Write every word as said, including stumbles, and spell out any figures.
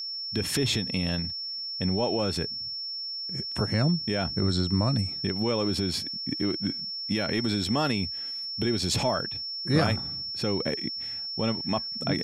deficient in, and what was it? For him? Yeah. It was his money. It, well, it was his, it, yeah, it was his money, but it was his heart, yeah. right? So one of my, I,